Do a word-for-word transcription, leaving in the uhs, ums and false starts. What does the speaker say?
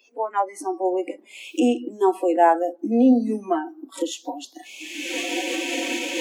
chegou na audição pública e não foi dada nenhuma resposta.